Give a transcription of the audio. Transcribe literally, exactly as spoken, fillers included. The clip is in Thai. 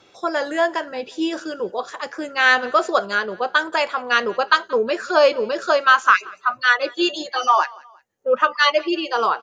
คนละเรื่องกันไหมพี่ คือหนูก็ ค คืองานมันก็ส่วนงาน หนูก็ตั้งใจทำงาน หนูก็ตั้ง หนูไม่เคย หนูไม่เคยมาสาย หนูทำงานให้พี่ดีตลอด หนูทำงานให้พี่ดีตลอด